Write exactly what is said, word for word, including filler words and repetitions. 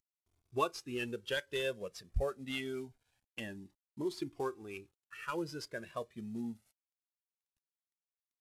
what's the end objective, what's important to you, and most importantly, how is this going to help you move